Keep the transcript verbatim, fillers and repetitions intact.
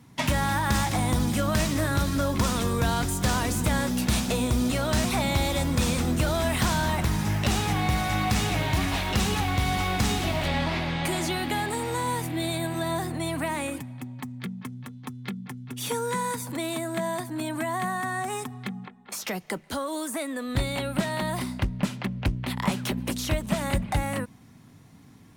Strike a pose in the mirror. I can picture that.